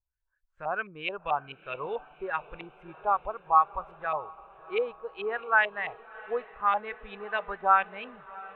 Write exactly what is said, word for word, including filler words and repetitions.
Sir मेहरबानी करो ते अपनी सीटा पर वापस जाओ। एह् इक एयरलाइन है, कोई खाने पीने दा बाजार नहीं।